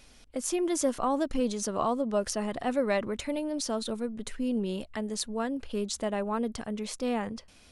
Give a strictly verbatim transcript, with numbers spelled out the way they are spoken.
It seemed as if all the pages of all the books I had ever read were turning themselves over between me and this one page that I wanted to understand.